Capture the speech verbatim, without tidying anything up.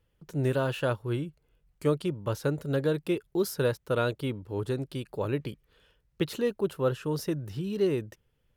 निराशा हुई क्योंकि बसंत नगर के उस रेस्तरां की भोजन की क्वॉलिटी पिछले कुछ वर्षों से धीरे